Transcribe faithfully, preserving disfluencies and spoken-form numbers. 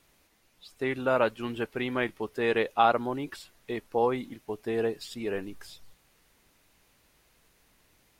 Stella raggiunge prima il potere Harmonix e poi il potere Sirenix.